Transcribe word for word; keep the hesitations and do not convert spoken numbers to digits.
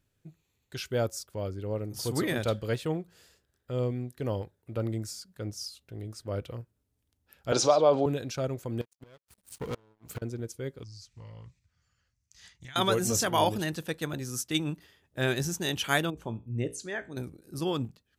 geschwärzt quasi. Da war dann eine kurze Sweet. Unterbrechung. Ähm, genau. Und dann ging es ganz, dann ging es weiter. Also das war aber wohl eine Entscheidung vom Netzwerk, äh, Fernsehnetzwerk. Also es war. Ja, aber es ist aber auch im Endeffekt ja mal dieses Ding. Äh, es ist eine Entscheidung vom Netzwerk und so und